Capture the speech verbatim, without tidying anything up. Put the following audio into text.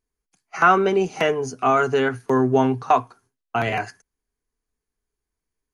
“How many hens are there for one cock?” I asked.